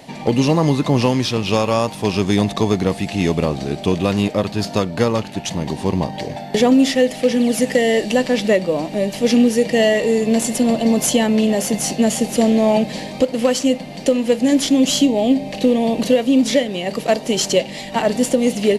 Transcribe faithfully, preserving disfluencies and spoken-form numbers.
Odurzona muzyką Jean-Michel Jarre tworzy wyjątkowe grafiki i obrazy. To dla niej artysta galaktycznego formatu. Jean-Michel tworzy muzykę dla każdego. Tworzy muzykę nasyconą emocjami, nasyc nasyconą właśnie tą wewnętrzną siłą, którą, która w nim drzemie jako w artyście. A artystą jest wielki.